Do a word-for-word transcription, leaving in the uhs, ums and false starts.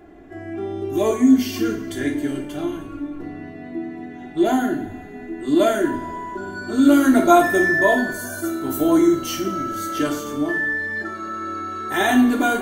Though you should take your time. Learn, learn, learn about them both before you choose just one. And about